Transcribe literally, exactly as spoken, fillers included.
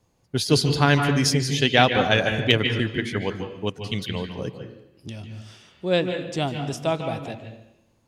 There's still some time for these things to shake out, but I, I think we have a clear picture of what the, what the team's going to look like. Yeah. Well, John, let's talk about that.